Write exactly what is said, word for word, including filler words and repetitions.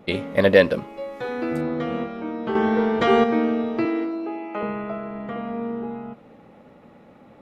An addendum.